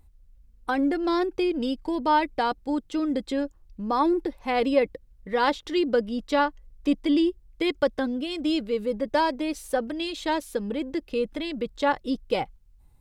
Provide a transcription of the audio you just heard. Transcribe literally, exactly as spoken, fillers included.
अंडमान ते निकोबार टापू झुण्ड च माउंट हैरियट राश्ट्री बगीचा तितली ते पतंगें दी विविधता दे सभनें शा समृद्ध खेतरें बिच्चा इक ऐ।